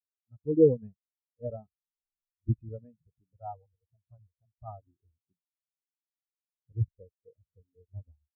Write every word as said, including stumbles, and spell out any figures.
Napoleone era decisamente più bravo nelle campagne campali rispetto a quelle navali.